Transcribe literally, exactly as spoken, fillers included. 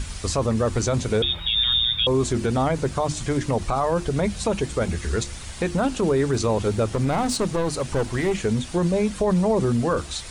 The Southern representatives, those who denied the constitutional power to make such expenditures, it naturally resulted that the mass of those appropriations were made for Northern works,